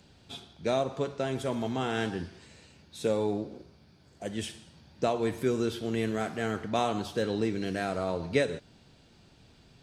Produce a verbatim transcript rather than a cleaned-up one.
God will put things on my mind, and so I just thought we'd fill this one in right down at the bottom instead of leaving it out altogether.